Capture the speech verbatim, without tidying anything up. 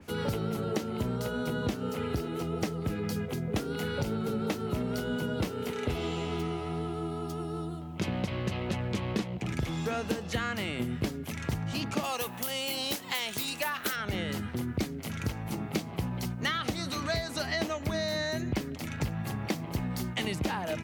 Brother Johnny, he caught a plane and he got on it. Now he's a razor in the wind, and he's got a